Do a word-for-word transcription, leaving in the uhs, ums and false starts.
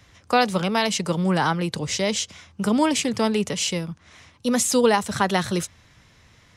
כל הדברים האלה שגרמו לעם להתרושש, גרמו לשלטון להתעשר. אם אסור לאף אחד להחליף